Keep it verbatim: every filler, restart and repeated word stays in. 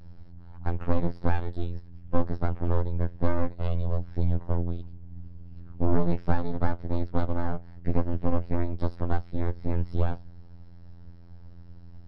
on creative strategies focused on promoting the third annual Senior Pro Week. We're really excited about today's webinar because instead of hearing just from us here at C N C S,